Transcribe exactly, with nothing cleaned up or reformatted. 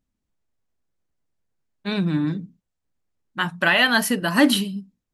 Uhum. Na praia, na cidade?